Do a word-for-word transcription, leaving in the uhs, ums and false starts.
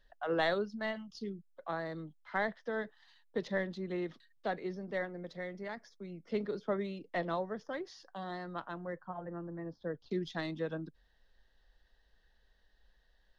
allows men to um, park their paternity leave that isn't there in the Maternity Act. We think it was probably an oversight, um, and we're calling on the Minister to change it. And